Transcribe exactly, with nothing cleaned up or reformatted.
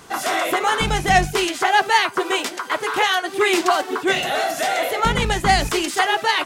Say my name is M C, shout out back to me. At the count of three, one, two, three. Say my name is M C, shout out back